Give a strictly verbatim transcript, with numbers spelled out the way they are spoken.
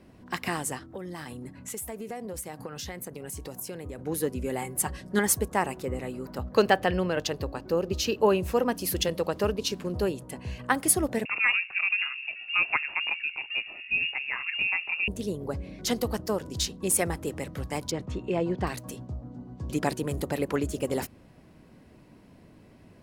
A casa, online, se stai vivendo o sei a conoscenza di una situazione di abuso o di violenza, non aspettare a chiedere aiuto. Contatta il numero centoquattordici o informati su centoquattordici punto it, anche solo per lingue. centoquattordici, insieme a te per proteggerti e aiutarti. Dipartimento per le politiche della